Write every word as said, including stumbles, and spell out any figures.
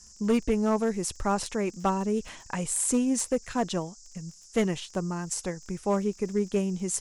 Leaping over his prostrate body, I seized the cudgel and finished the monster before he could regain his